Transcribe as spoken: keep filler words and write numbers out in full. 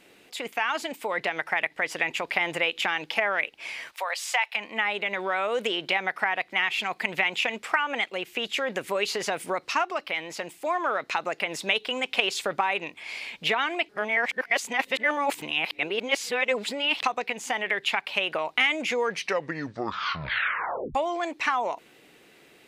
two thousand four Democratic presidential candidate John Kerry. For a second night in a row, the Democratic National Convention prominently featured the voices of Republicans and former Republicans making the case for Biden. John McBurney, Republican Senator Chuck Hagel, and George W. Bush. Colin Powell.